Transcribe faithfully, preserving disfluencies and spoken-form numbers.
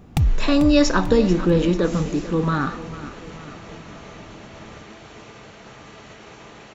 ten years after you graduated from diploma.